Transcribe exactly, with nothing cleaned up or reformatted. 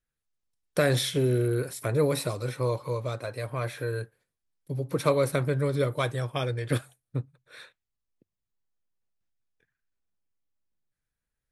但是反正我小的时候和我爸打电话是不不不超过三分钟就要挂电话的那种。